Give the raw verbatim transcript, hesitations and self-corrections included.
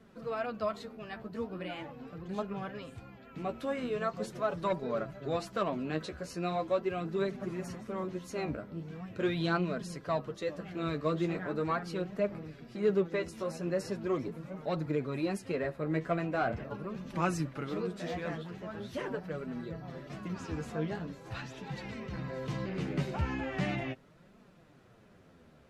Razgovarao doček u neko drugo vreme, kad budeš odmorniji. Ma to je i onako stvar dogovora. Uostalom, ne čeka se Nova godina od uvek trideset prvog decembra. prvi januar se kao početak nove godine odomaćio tek hiljadu petsto osamdeset druge. od Gregorijanske reforme kalendara. Pazi, prevrnut ćeš jedan. Ja da prevrnem jedan. Ti misliš da sam ja?